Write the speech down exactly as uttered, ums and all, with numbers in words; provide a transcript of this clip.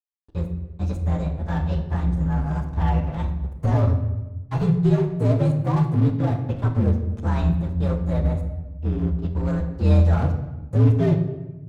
I just got it about eight times in the last paragraph. So, I did field service last week, but a couple of clients of field service who people were scared of. So we could